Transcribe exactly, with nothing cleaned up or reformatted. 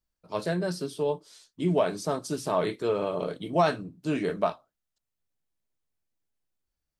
好像那时说一晚上至少一个一万日元吧。